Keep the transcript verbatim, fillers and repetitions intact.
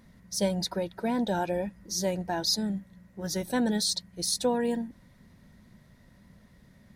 Zhang's great-granddaughter, Zhang Baosun, was a feminist, historian,